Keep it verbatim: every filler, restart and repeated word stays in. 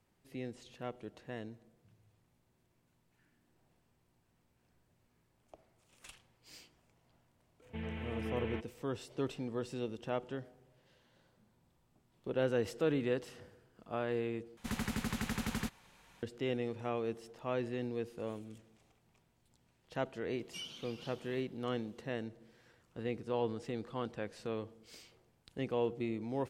Corinthians chapter ten. I thought about the first thirteen verses of the chapter, but as I studied it, I understanding of how it ties in with um, chapter eight. From chapter eight, nine, and ten, I think it's all in the same context. So I think I'll be more